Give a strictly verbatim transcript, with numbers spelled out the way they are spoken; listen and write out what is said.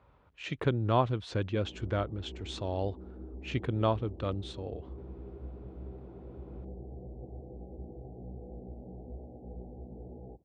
She could not have said yes to that, Mister Saul. She could not have done so.